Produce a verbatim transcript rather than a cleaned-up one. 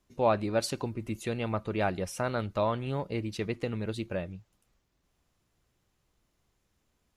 Partecipò a diverse competizioni amatoriali a San Antonio e ricevette numerosi premi.